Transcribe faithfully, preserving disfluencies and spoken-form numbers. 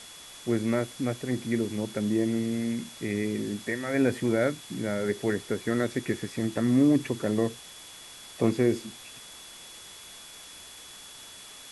pues más, más tranquilos, ¿no? También eh, el tema de la ciudad, la deforestación hace que se sienta mucho calor. Entonces,